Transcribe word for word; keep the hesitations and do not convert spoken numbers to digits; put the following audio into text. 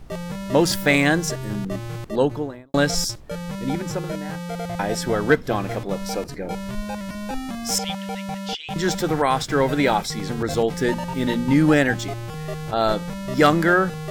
Most fans and local analysts, and even some of the national guys who I ripped on a couple episodes ago, seem to think the changes to the roster over the offseason resulted in a new energy. Uh, younger,